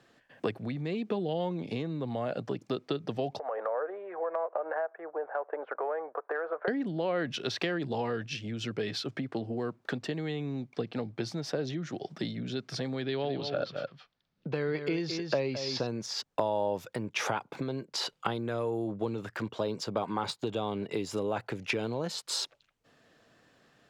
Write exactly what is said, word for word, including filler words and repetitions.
like, we may belong in the, like, the, the, the vocal minority who are not unhappy with how things are going, but there is a very large, a scary large user base of people who are continuing, like, you know, business as usual. They use it the same way they always, they always have. have. There, there is, is a, a sense of entrapment. I know one of the complaints about Mastodon is the lack of journalists.